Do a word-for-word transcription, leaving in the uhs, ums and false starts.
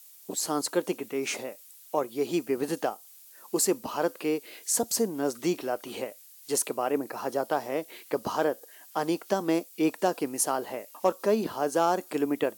वो सांस्कृतिक देश है और यही विविधता उसे भारत के सबसे नजदीक लाती है, जिसके बारे में कहा जाता है कि भारत अनेकता में एकता की मिसाल है और कई हजार किलोमीटर